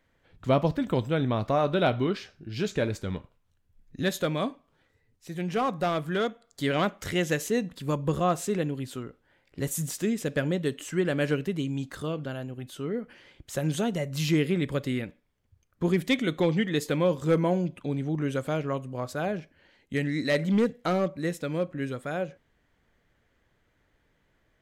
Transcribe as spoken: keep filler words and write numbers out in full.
qui va apporter le contenu alimentaire de la bouche jusqu'à l'estomac. L'estomac, c'est une genre d'enveloppe qui est vraiment très acide qui va brasser la nourriture. L'acidité, ça permet de tuer la majorité des microbes dans la nourriture, puis ça nous aide à digérer les protéines. Pour éviter que le contenu de l'estomac remonte au niveau de l'œsophage lors du brassage, il y a une, la limite entre l'estomac et l'œsophage.